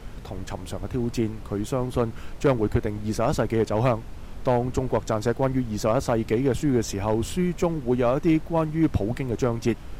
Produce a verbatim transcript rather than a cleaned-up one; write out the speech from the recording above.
同尋常嘅挑戰，佢相信將會決定二十一世紀嘅走向。當中國撰寫關於二十一世紀嘅書嘅時候，書中會有一啲關於普京嘅章節。